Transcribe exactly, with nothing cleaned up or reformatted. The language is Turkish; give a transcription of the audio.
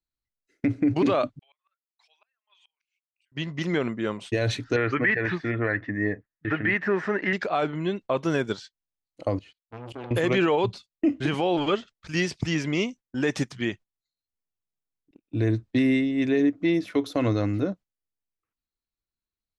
Bu da bil, bilmiyorum, biliyor musun? Diğer şıklar The arasında Beatles, karıştırır belki diye The düşündüm. Beatles'ın ilk albümünün adı nedir? Al işte. Abbey Road, Revolver, Please Please Me, Let It Be. Let It Be, Let It Be çok sonradandı.